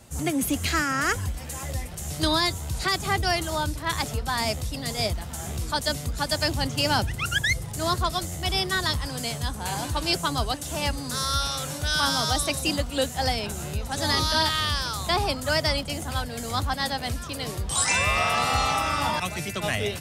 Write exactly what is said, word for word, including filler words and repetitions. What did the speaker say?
หนึ่งสิคะหนูว่าถ้าถ้าโดยรวมถ้าอธิบายพี่ณเดชน์อะค่ะเขาจะเขาจะเป็นคนที่แบบหนูว่าเขาก็ไม่ได้น่ารักอนุเนะนะคะเขามีความแบบว่าเข้ม oh, no. ความแบบว่าเซ็กซี่ลึกๆอะไรอย่างนี้เพราะฉะนั้นก็ wow. ก็เห็นด้วยแต่จริงๆสำหรับหนูหนูว่าเขาน่าจะเป็นที่หนึ่งเอาซีซีตรงไหน